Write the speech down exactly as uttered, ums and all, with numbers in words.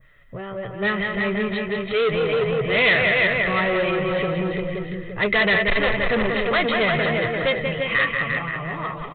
Well, at last I reached the stable. There, I got a pet from the sledgehammer that fit me half a mile off.